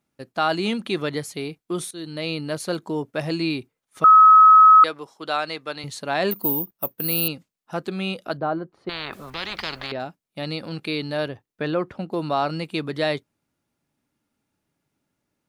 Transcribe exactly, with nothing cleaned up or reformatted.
तालीम की वजह से उस नई नस्ल को पहली जब खुदा ने बनी इसराइल को अपनी हतमी अदालत से बरी कर दिया, यानी उनके नर पेलोठों को मारने के बजाय